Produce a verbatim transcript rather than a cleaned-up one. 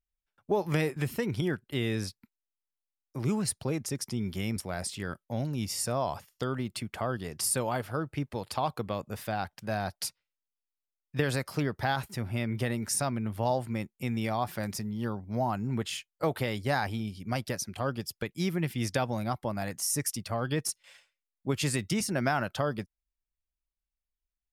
Well, the the thing here is Lewis played sixteen games last year, only saw thirty-two targets. So I've heard people talk about the fact that there's a clear path to him getting some involvement in the offense in year one, which, okay, yeah, he, he might get some targets, but even if he's doubling up on that, it's sixty targets, which is a decent amount of targets.